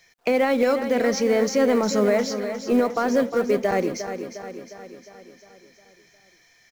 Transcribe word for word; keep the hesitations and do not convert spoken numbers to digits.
Era lloc de residència de masovers i no pas dels propietaris.